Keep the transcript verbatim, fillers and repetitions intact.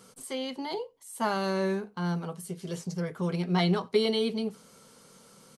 this evening. So, um, and obviously if you listen to the recording, it may not be an evening